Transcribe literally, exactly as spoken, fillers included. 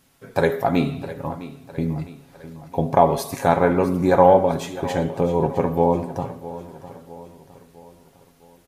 tre famiglie, no? Quindi compravo sti carrelloni di roba a cinquecento euro per volta.